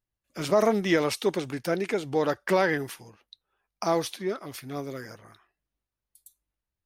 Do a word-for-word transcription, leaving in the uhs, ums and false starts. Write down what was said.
Es va rendir a les tropes britàniques vora Klagenfurt, Àustria al final de la guerra.